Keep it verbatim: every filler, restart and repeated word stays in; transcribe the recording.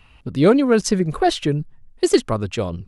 But the only relative in question is his brother John.